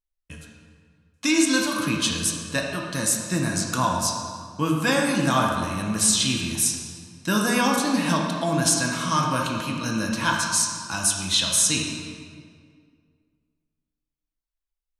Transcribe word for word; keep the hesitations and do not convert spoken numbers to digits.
These little creatures that looked as thin as gauze were very lively and mischievous, though they often helped honest and hard-working people in their tasks, as we shall see.